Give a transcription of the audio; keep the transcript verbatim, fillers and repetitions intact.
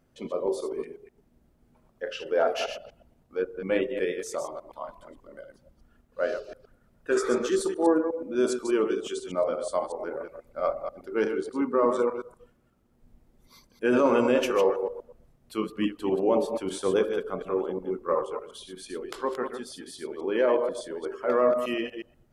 but also the actual the action that may take some time to implement. Right. Test N G support. This is clearly just another example there. Uh, integrated with G U I browser. It is only natural to be to want to select the control in G U I browser. You see all the properties, you see all the layout, you see all the hierarchy.